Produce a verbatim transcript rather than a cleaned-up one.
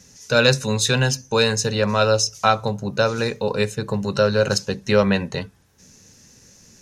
Tales funciones pueden ser llamadas A computable o F computable respectivamente.